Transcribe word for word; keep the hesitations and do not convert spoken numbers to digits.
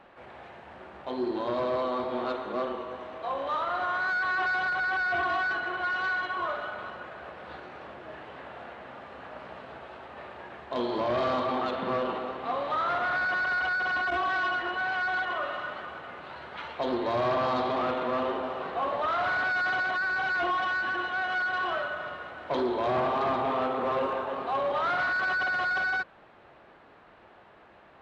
Allahu akbar. Allahu akbar. Allahu akbar. Allah